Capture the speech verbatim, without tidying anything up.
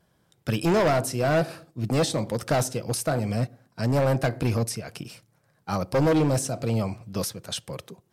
Pri inováciách v dnešnom podcaste ostaneme a nielen tak pri hociakých, ale ponoríme sa pri ňom do sveta športu.